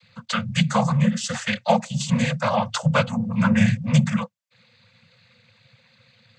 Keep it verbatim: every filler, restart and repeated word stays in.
Un bicornu se fait enquiquiner par un troubadour nommé Niclot.